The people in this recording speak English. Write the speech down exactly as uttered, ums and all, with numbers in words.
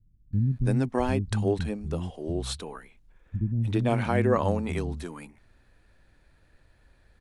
Then the bride told him the whole story, and did not hide her own ill-doing.